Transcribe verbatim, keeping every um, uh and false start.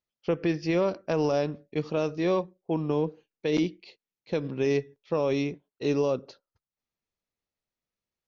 Rhybuddio Elen uwchraddio hwnnw Beic Cymru rhoi aelod.